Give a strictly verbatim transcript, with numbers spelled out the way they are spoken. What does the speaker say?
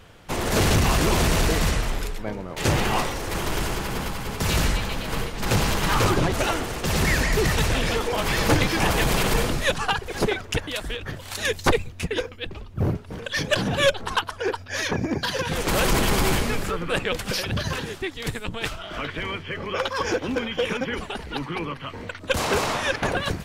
ごめんごめん。入った喧嘩やめろ喧嘩やめろマジでだよ敵目の前に作戦は成功だ。本部に帰還せよ。ご苦労だった。